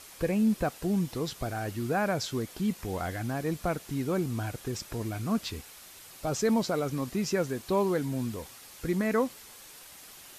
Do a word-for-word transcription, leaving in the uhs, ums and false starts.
treinta puntos para ayudar a su equipo a ganar el partido el martes por la noche. Pasemos a las noticias de todo el mundo. Primero,